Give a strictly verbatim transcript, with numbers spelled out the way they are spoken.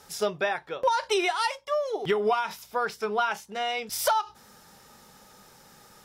some backup. What did I do? Your wife's first and last name suck.